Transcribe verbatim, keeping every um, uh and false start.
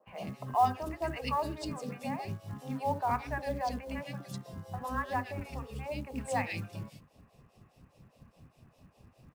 है। और तुम जब एक और चीज़ होती है कि वो काम करने जाती है कुछ, वहाँ जाके सोचते हैं किससे आई थी।